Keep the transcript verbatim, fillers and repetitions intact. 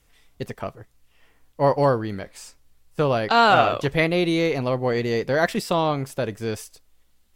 it's a cover, or or a remix. So like oh. uh, Japan eighty-eight and Loverboy eighty-eight, they're actually songs that exist